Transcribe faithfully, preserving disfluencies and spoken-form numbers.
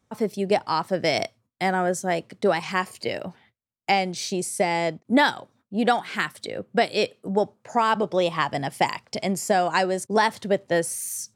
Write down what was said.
if you get off of it. And I was like, do I have to? And she said, no, you don't have to, but it will probably have an effect. And so I was left with this